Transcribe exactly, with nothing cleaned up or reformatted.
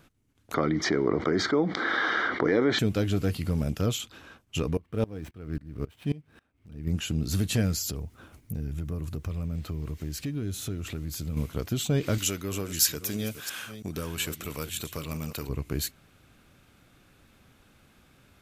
Koalicję Europejską, pojawia się także taki komentarz, że obok Prawa i Sprawiedliwości największym zwycięzcą wyborów do Parlamentu Europejskiego jest Sojusz Lewicy Demokratycznej, a Grzegorzowi Schetynie udało się wprowadzić do Parlamentu Europejskiego